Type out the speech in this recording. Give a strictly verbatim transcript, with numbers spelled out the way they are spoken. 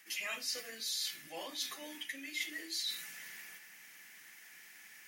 councillors was called commissioners?